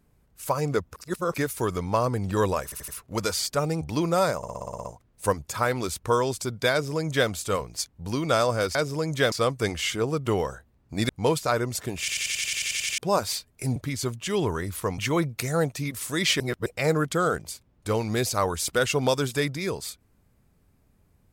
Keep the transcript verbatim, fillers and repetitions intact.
Find the perfect gift for the mom in your life with a stunning Blue Nile. From timeless pearls to dazzling gemstones, Blue Nile has dazzling gems, something she'll adore. Need it? Most items can shh. Plus, in piece of jewelry from Joy, guaranteed free shipping and returns. Don't miss our special Mother's Day deals.